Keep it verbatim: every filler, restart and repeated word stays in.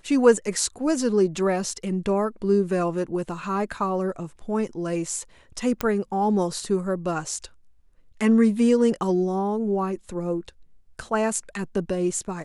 She was exquisitely dressed in dark blue velvet with a high collar of point lace tapering almost to her bust, and revealing a long white throat clasped at the base by